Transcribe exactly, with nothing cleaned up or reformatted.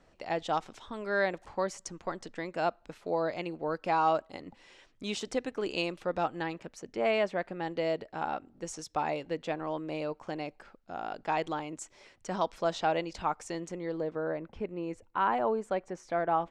the edge off of hunger. And of course, it's important to drink up before any workout. And you should typically aim for about nine cups a day as recommended. Uh, this is by the general Mayo Clinic uh, guidelines to help flush out any toxins in your liver and kidneys. I always like to start off